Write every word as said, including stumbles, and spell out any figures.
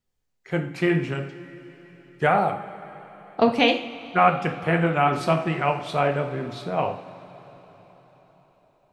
contingent God. Okay. Not dependent on something outside of himself.